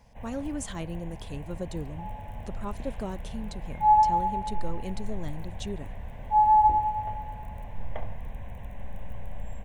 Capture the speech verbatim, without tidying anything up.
While he was hiding in the cave of Adullam, the prophet of God came to him, telling him to go into the land of Judah.